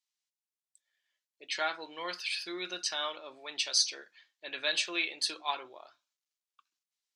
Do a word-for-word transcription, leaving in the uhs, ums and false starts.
It traveled north through the town of Winchester and eventually into Ottawa.